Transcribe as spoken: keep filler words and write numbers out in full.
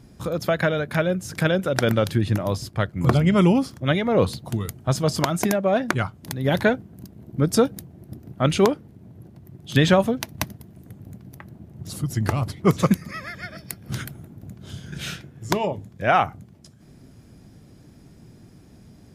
zwei Kalenz-Advent-Türchen auspacken müssen. Und dann gehen wir los? Und dann gehen wir los. Cool. Hast du was zum Anziehen dabei? Ja. Eine Jacke? Mütze? Handschuhe? Schneeschaufel? Das ist vierzehn Grad. So. Ja.